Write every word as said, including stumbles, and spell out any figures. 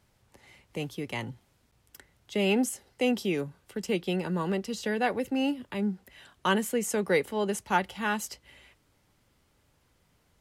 Thank you again. James, thank you for taking a moment to share that with me. I'm honestly so grateful. This podcast